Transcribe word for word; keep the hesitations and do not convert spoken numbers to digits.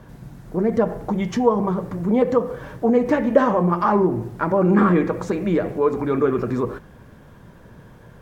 unaita kujichua punyeto, unahitaji dawa maalum ambayo nayo itakusaidia kuweza kuliondoa hilo tatizo.